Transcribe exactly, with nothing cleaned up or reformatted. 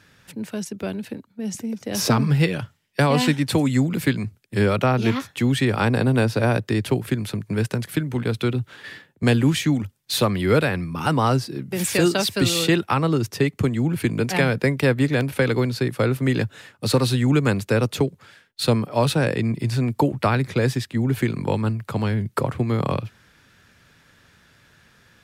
Den første børnefilm, vil jeg sige. Det er Samme her. Jeg har også ja. set de to julefilm, og der er ja. lidt juicy. Egen ananas er, at det er to film, som den vestdanske filmpulje har støttet. Malous jul, som i øvrigt er en meget, meget fed, speciel, anderledes take på en julefilm. Den, skal, ja. den kan jeg virkelig anbefale at gå ind og se for alle familier. Og så er der så Julemandens datter to, som også er en, en sådan god, dejlig, klassisk julefilm, hvor man kommer i godt humør og